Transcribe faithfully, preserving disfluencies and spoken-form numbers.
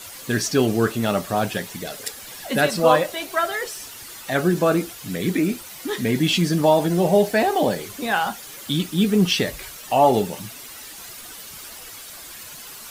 they're still working on a project together. Is That's it why both Big Brothers? Everybody, maybe. Maybe she's involving the whole family. Yeah. E- even Chick. All of them.